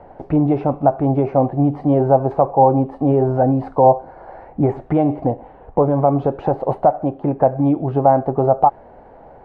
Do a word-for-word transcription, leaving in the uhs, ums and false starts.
pięćdziesiąt na pięćdziesiąt, nic nie jest za wysoko, nic nie jest za nisko, jest piękny. Powiem Wam, że przez ostatnie kilka dni używałem tego zapachu.